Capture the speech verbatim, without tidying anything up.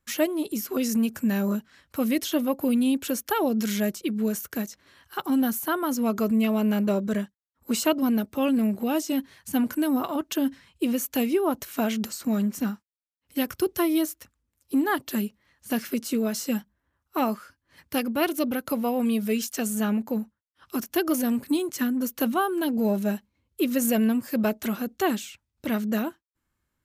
Wzruszenie i złość zniknęły, powietrze wokół niej przestało drżeć i błyskać, a ona sama złagodniała na dobre. Usiadła na polnym głazie, zamknęła oczy i wystawiła twarz do słońca. Jak tutaj jest inaczej, zachwyciła się. Och, tak bardzo brakowało mi wyjścia z zamku. Od tego zamknięcia dostawałam na głowę i wy ze mną chyba trochę też, prawda?